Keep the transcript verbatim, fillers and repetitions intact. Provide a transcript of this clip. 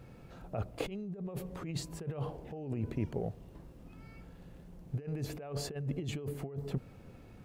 a kingdom of priests and a holy people. Then didst thou send Israel forth to